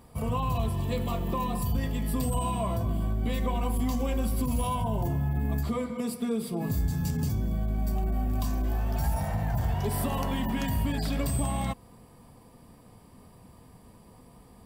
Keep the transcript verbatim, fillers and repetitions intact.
Flaws, hit my thoughts thinking too hard. Been gone a few winters too long. I couldn't miss this one. It's only big fish in a pond.